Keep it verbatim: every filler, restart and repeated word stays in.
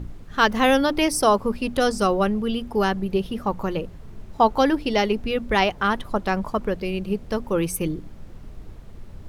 সাধাৰণতে স্বঘোষিত যৱন বুলি কোৱা বিদেশীসকলে সকলো শিলালিপিৰ প্ৰায় আঠ শতাংশ প্ৰতিনিধিত্ব কৰিছিল।